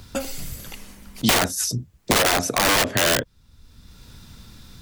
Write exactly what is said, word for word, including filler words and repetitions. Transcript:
Yes, yes, I love her.